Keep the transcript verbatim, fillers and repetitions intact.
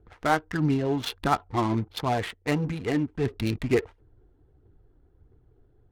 factormeals dot com slash N B N fifty to get